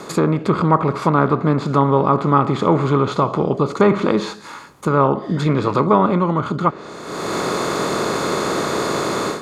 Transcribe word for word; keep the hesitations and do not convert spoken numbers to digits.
er niet te gemakkelijk vanuit dat mensen dan wel automatisch over zullen stappen op dat kweekvlees. Terwijl misschien is dat ook wel een enorme gedrag.